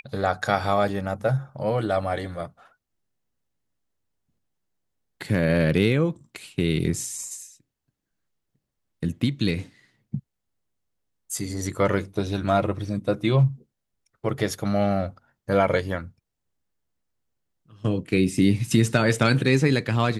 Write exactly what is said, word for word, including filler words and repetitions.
La caja vallenata o la marimba. Creo que es el tiple. Sí, sí, sí, correcto, es el más representativo porque es como de la región. Ok, sí, sí, estaba, estaba entre esa y la caja